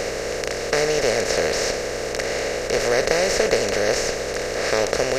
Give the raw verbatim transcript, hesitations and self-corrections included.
I need answers. If red dyes are dangerous, how come we